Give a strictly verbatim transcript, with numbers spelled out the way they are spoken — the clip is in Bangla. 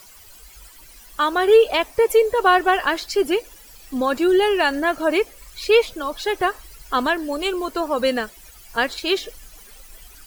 আমার এই একটা চিন্তা বারবার আসছে যে মডিউলার রান্নাঘরের শেষ নকশাটা আমার মনের মতো হবে না, আর শেষ